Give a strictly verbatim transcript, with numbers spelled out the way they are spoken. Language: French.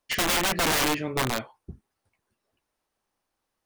Chevalier de la Légion d'honneur.